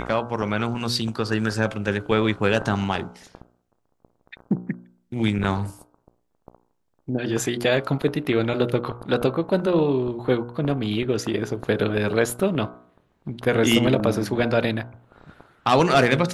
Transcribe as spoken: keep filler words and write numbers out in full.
sacado por lo menos unos cinco o seis meses de aprender el juego y juega tan mal. Uy, no. No, yo sí, ya competitivo no lo toco. Lo toco cuando juego con amigos y eso, pero de resto no. De resto me la paso es Y... jugando arena. Ah, bueno, Arena es